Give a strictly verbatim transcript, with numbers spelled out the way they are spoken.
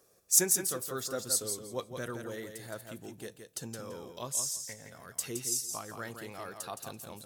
Since it's our first episode, what better way to have people get to know us and our tastes by ranking our top ten films